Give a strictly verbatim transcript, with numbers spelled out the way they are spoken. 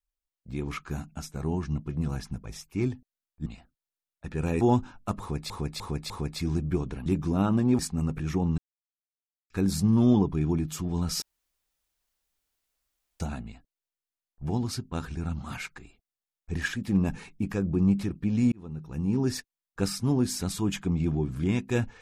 Девушка осторожно поднялась на постель, опирая его, обхватила бедра, легла на него на напряженный, скользнула по его лицу волосами. Волосы пахли ромашкой. Решительно и как бы нетерпеливо наклонилась, коснулась сосочком его века